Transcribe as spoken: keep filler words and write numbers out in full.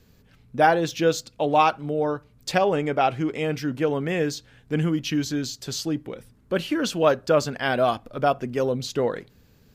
That is just a lot more telling about who Andrew Gillum is than who he chooses to sleep with. But here's what doesn't add up about the Gillum story.